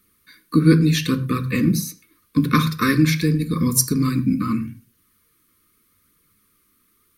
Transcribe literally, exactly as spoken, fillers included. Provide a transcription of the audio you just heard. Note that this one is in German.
gehörten die Stadt Bad Ems und acht eigenständige Ortsgemeinden an.